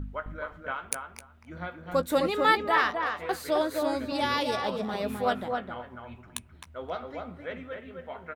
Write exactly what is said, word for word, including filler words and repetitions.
what you have done, you have Kotoni Mada, so so be I, Ajumaya Foda. Now, one thing very, very important